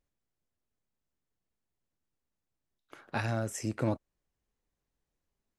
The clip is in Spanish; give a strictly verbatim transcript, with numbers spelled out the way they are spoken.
Ah, sí, como